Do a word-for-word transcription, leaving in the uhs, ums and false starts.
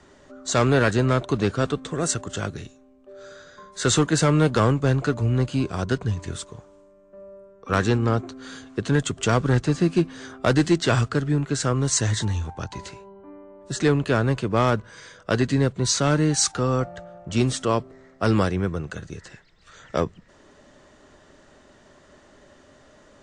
सामने राजेंद्र नाथ को देखा तो थोड़ा सा कुछ आ गई। ससुर के सामने गाउन पहनकर घूमने की आदत नहीं थी उसको। राजेंद्र नाथ इतने चुपचाप रहते थे कि अदिति चाहकर भी उनके सामने सहज नहीं हो पाती थी। इसलिए उनके आने के बाद अदिति ने अपने सारे स्कर्ट, जीन्स टॉप अलमारी में बंद कर दिए थे। अब